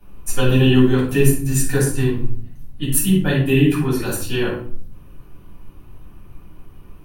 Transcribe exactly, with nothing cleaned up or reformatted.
This vanilla yogurt tastes disgusting. Its eat-by date was last year.